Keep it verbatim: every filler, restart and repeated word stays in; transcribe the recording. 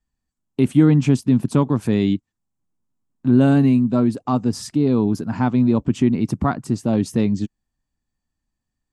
if you're interested in photography, learning those other skills and having the opportunity to practice those things